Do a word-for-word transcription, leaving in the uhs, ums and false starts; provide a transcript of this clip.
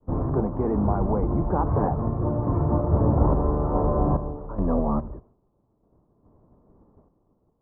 It's gonna get in my way. You got that? I know I'm